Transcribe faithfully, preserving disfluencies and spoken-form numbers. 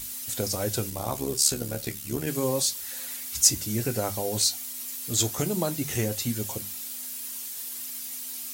auf der Seite Marvel Cinematic Universe. Ich zitiere daraus: So könne man die kreative Kon